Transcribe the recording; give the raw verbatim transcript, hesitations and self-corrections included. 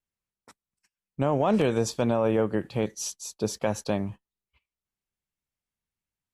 No wonder this vanilla yogurt tastes disgusting.